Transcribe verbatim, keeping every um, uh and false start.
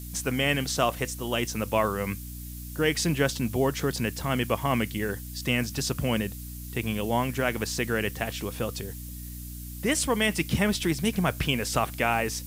the man himself hits the lights in the barroom. Gregson, dressed in board shorts and a Tommy Bahama gear, stands disappointed, taking a long drag of a cigarette attached to a filter. This romantic chemistry is making my penis soft, guys.